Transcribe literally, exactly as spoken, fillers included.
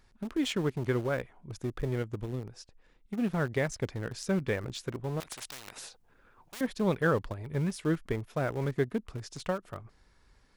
I'm pretty sure we can get away, was the opinion of the balloonist, even if our gas container is so damaged that it will not sustain us. We are still an aeroplane, and this roof being flat will make a good place to start from.